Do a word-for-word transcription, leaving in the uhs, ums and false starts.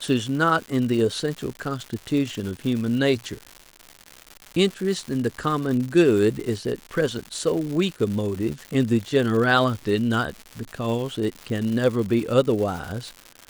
is not in the essential constitution of human nature. Interest in the common good is at present so weak a motive in the generality, not because it can never be otherwise,